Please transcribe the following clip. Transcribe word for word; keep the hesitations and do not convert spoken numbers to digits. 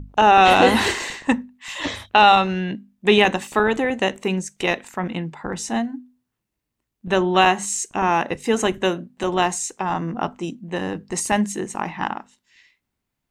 Uh, um, but yeah, the further that things get from in person, the less uh, it feels like the the less um, of the, the the senses I have.